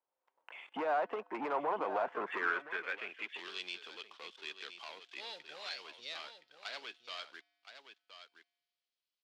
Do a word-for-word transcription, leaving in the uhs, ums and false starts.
Yeah, I think that, you know, one of the lessons here is that I think people really need to look closely at their policies. Oh, you know, boy. I always yeah. thought, I always thought, I always thought.